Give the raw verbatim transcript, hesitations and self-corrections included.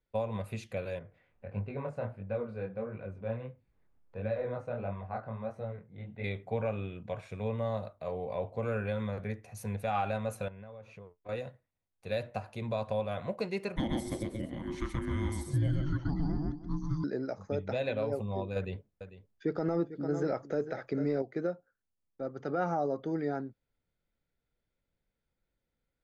طار مفيش كلام. لكن تيجي مثلا في الدوري زي الدوري الاسباني، تلاقي مثلا لما حكم مثلا يدي كرة لبرشلونة او او كرة لريال مدريد، تحس ان فيها عليها مثلا نوى شوية، تلاقي التحكيم بقى طالع. ممكن دي ترجع الأخطاء بتبالغ قوي التحكيمية في وكده. المواضيع دي. في قناة بتنزل أخطاء التحكيمية وكده، فبتابعها على طول يعني.